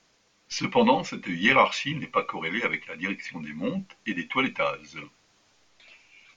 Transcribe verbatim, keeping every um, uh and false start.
Cependant, cette hiérarchie n'est pas corrélée avec la direction des montes et des toilettages.